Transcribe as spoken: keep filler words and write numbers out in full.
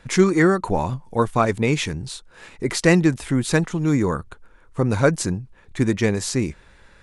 True Iroquois, or Five Nations, extended through central New York, from the Hudson to the Genesee.